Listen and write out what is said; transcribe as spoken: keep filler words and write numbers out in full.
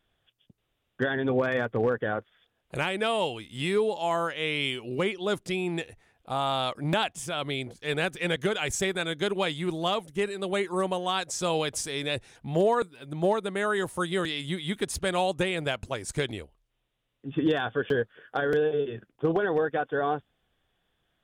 grinding away at the workouts. And I know you are a weightlifting uh, nut. I mean, and that's in a good. I say that in a good way. You loved getting in the weight room a lot, so it's uh, more the more the merrier for you. You you could spend all day in that place, couldn't you? Yeah, for sure. I really the winter workouts are awesome.